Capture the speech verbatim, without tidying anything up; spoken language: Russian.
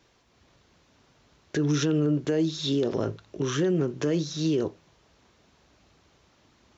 Ты уже надоела, уже надоел.